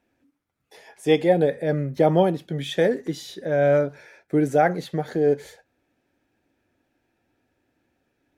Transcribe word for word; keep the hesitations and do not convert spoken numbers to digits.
Sehr gerne. Ähm, ja, moin, ich bin Michelle. Ich äh, würde sagen, ich mache